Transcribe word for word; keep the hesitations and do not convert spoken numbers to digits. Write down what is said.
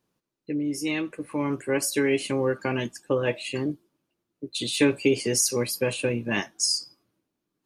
The museum performed restoration work on its collection, which it showcases for special events.